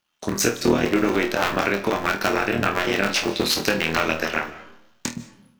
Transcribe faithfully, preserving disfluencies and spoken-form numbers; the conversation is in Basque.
Kontzeptua hirurogeita hamarreko hamarkadaren amaieran sortu zuten Ingalaterran.